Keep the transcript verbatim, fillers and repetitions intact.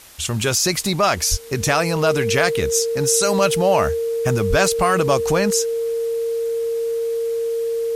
from just sixty bucks, Italian leather jackets, and so much more. And the best part about Quince,